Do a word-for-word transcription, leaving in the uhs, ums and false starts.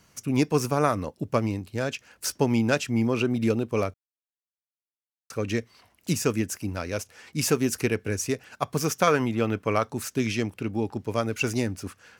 Tu nie pozwalano upamiętniać, wspominać, mimo że miliony Polaków na wschodzie i sowiecki najazd, i sowieckie represje, a pozostałe miliony Polaków z tych ziem, które były okupowane przez Niemców